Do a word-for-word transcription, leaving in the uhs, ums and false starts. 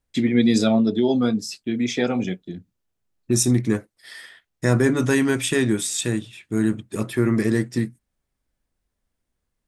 Hiç bilmediğin zaman da diyor o mühendislik diyor bir işe yaramayacak diyor. Kesinlikle. Ya benim de dayım hep şey diyor, şey böyle bir- atıyorum bir elektrik